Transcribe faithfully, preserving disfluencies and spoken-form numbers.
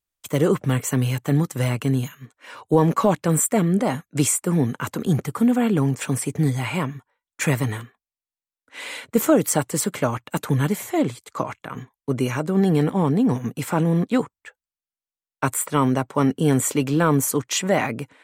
riktade uppmärksamheten mot vägen igen, och om kartan stämde visste hon att de inte kunde vara långt från sitt nya hem, Trevenham. Det förutsatte såklart att hon hade följt kartan, och det hade hon ingen aning om ifall hon gjort. Att stranda på en enslig landsortsväg